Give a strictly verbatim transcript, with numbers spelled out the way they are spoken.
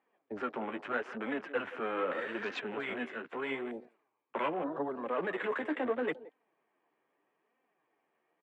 اكزاكتومون اللي تباع سبعمية ألف إليفاسيون سبعمية ألف. وي وي برافو. أول مرة. هما ديك الوقيته كانوا غاليين.